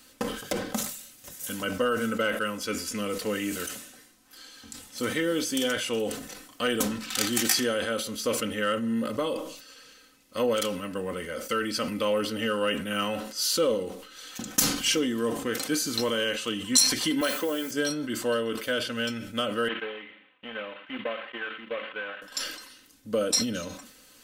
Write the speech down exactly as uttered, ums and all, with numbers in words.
And my bird in the background says it's not a toy either. So here's the actual item. As you can see, I have some stuff in here. I'm about, oh, I don't remember what I got, thirty something dollars in here right now. So, to show you real quick, this is what I actually used to keep my coins in before I would cash them in. Not very big, you know, a few bucks here, a few bucks there. But, you know,